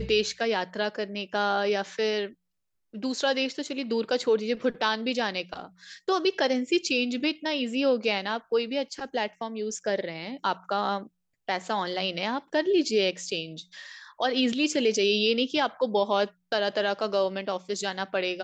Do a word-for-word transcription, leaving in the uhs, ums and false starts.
देश का यात्रा करने का, या फिर दूसरा देश तो चलिए दूर का छोड़ दीजिए, भूटान भी जाने का। तो अभी करेंसी चेंज भी इतना इजी हो गया है ना, आप कोई भी अच्छा प्लेटफॉर्म यूज कर रहे हैं, आपका पैसा ऑनलाइन है, आप कर लीजिए एक्सचेंज और इजिली चले जाइए। ये नहीं कि आपको बहुत तरह तरह का गवर्नमेंट ऑफिस जाना पड़ेगा।